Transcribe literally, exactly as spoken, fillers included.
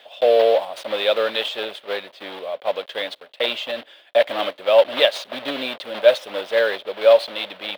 whole, uh, some of the other initiatives related to uh, public transportation, economic development. Yes, we do need to invest in those areas, but we also need to be